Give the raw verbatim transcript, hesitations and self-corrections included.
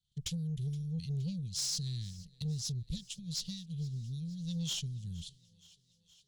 returned home, and he was sad, and his impetuous head hung lower than his shoulders.